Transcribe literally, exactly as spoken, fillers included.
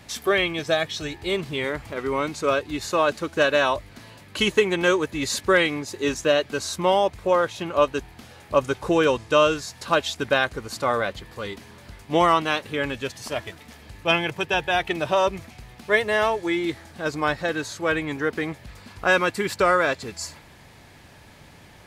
spring is actually in here, everyone, so I, you saw I took that out. Key thing to note with these springs is that the small portion of the of the coil does touch the back of the star ratchet plate. More on that here in just a second. But I'm going to put that back in the hub. Right now, we, as my head is sweating and dripping, I have my two star ratchets.